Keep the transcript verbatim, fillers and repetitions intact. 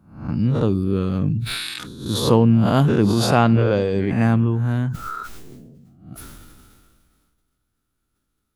từ Seoul á, từ Busan về Việt Nam luôn ha.